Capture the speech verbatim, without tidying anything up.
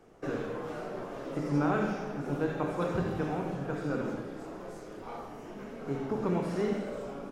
Ces images vont être parfois très différentes d'une personne à l'autre. Et pour commencer,